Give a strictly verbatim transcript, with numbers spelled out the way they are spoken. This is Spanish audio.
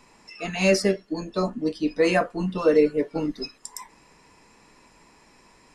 N S punto wikipedia punto org.